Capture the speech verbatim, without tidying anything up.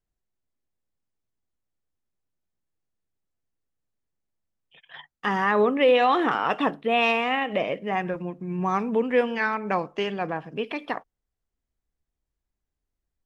À, bún riêu á hả? Thật ra á, để làm được một món bún riêu ngon đầu tiên là bà phải biết cách chọn